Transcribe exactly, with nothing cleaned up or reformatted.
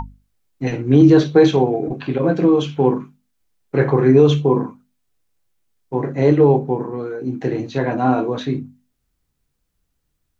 en millas, pues, o, o kilómetros por recorridos por, por él o por eh, inteligencia ganada, algo así.